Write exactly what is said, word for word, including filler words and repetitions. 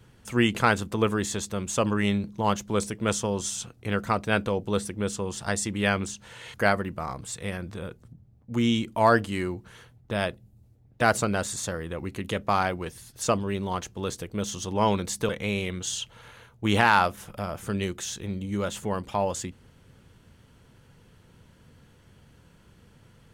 three kinds of delivery systems: submarine launched ballistic missiles, intercontinental ballistic missiles, I C B Ms, gravity bombs. And uh, we argue that that's unnecessary, that we could get by with submarine launched ballistic missiles alone and still aims we have uh, for nukes in U S foreign policy.